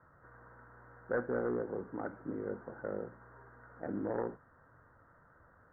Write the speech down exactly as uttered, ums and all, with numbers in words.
That area was much nearer for her and more